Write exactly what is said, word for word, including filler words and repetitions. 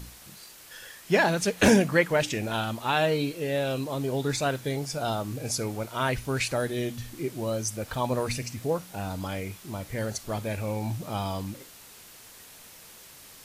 Yeah, that's a great question. Um, I am on the older side of things, um, and so when I first started, it was the Commodore sixty-four. Uh, my my parents brought that home. Um,